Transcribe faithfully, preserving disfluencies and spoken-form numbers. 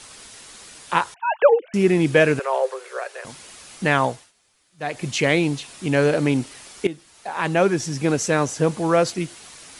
I, I don't see it any better than Auburn's right now. Now, that could change. You know, I mean, it. I know this is going to sound simple, Rusty,